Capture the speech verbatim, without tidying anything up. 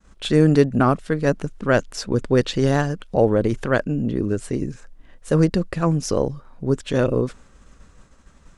June did not forget the threats with which he had already threatened Ulysses, so he took counsel with Jove.